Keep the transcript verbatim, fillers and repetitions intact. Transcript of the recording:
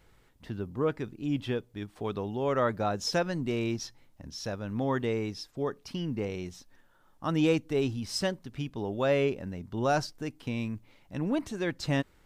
to the brook of Egypt before the Lord our God seven days and seven more days, fourteen days. On the eighth day he sent the people away, and they blessed the king and went to their tent.